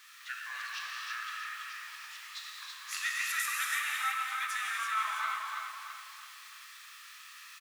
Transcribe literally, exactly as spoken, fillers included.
Следите за соблюдением правил поведения на дорогах.